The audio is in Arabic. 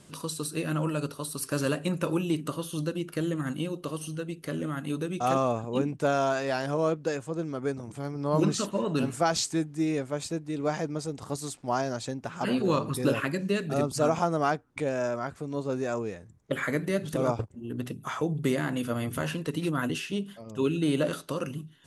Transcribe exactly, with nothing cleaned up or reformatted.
تخصص ايه، انا اقول لك تخصص كذا، لا انت قول لي التخصص ده بيتكلم عن ايه، والتخصص ده بيتكلم عن ايه، وده بيتكلم عن اه وانت، ايه. يعني هو يبدأ يفاضل ما بينهم، فاهم ان هو وانت مش، ما فاضل. ينفعش تدي ما ينفعش تدي الواحد مثلا تخصص معين عشان انت حابه او ايوه، اصل كده. الحاجات ديت انا بتبقى، بصراحة انا معاك آه، معاك في النقطة دي قوي يعني. الحاجات ديت بتبقى بصراحة بتبقى حب يعني، فما ينفعش انت تيجي معلش اه. تقول لي لا اختار لي.